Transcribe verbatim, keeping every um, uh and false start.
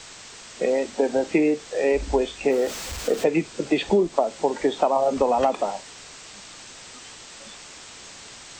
eh, de decir eh, pues que eh, pedir disculpas porque estaba dando la lata.